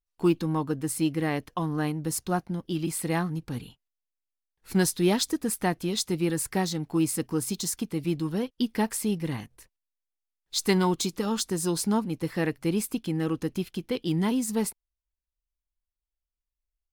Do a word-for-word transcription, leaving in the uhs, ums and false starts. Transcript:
които могат да се играят онлайн безплатно или с реални пари. В настоящата статия ще ви разкажем кои са класическите видове и как се играят. Ще научите още за основните характеристики на ротативките и най-известни